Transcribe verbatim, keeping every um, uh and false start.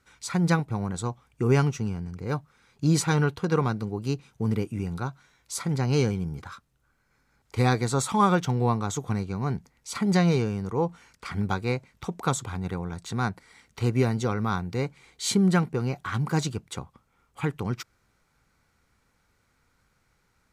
산장병원에서 요양 중이었는데요. 이 사연을 토대로 만든 곡이 오늘의 유행가 산장의 여인입니다. 대학에서 성악을 전공한 가수 권혜경은 산장의 여인으로 단박에 톱가수 반열에 올랐지만 데뷔한 지 얼마 안 돼 심장병에 암까지 겹쳐 활동을 주...